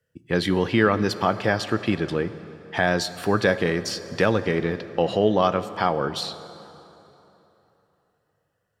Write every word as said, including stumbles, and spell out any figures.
as you will hear on this podcast repeatedly, has for decades delegated a whole lot of powers